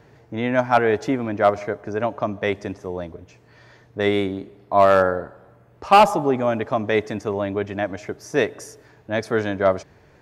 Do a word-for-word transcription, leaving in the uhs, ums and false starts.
You need to know how to achieve them in JavaScript because they don't come baked into the language. They are possibly going to come baked into the language in ECMAScript six, the next version of JavaScript.